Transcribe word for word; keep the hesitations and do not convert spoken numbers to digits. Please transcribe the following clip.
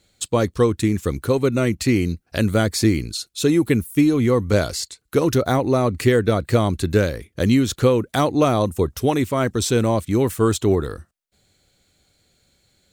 spike protein from COVID nineteen and vaccines so you can feel your best. Go to out loud care dot com today and use code OUTLOUD for twenty-five percent off your first order.